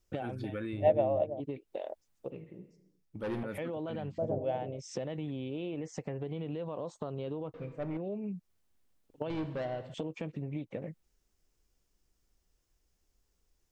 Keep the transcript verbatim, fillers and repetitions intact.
يا عم بالنسبه لي نتابع اكيد ال- بقالي طب حلو والله، ده انتوا يعني السنه دي ايه لسه كسبانين الليفر اصلا يا دوبك من كام يوم، قريب آه، توصلوا تشامبيونز ليج كمان.